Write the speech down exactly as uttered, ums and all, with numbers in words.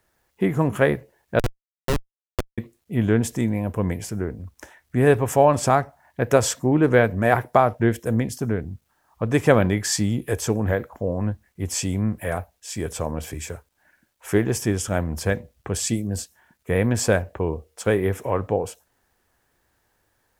Helt konkret er der i lønstigninger på mindstelønnen. Vi havde på forhånd sagt, at der skulle være et mærkbart løft af mindstelønnen, og det kan man ikke sige, at to komma fem kroner i timen er, siger Thomas Fischer. Fællestillidsrepræsentant på Siemens Gamesa på tre F Aalborgs